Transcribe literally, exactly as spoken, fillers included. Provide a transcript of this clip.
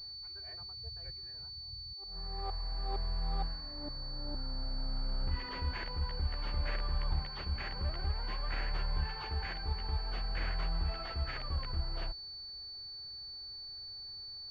అందరికీ నమస్తే, thank you.